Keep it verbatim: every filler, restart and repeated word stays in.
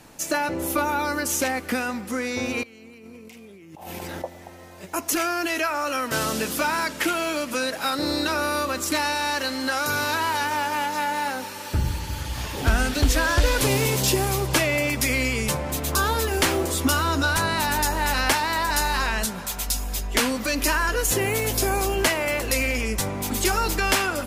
Stop for a second, breathe. I'll turn it all around if I could, but I know it's not enough. I've been trying to reach you, baby, I lose my mind. You've been kinda see-through lately, but you're good